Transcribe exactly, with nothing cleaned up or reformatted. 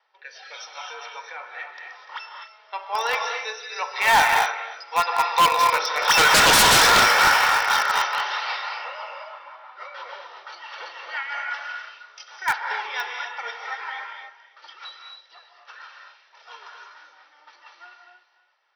que ese personaje desbloqueable, no podéis desbloquear jugando con todos los personajes. La furia de Metroid Prime.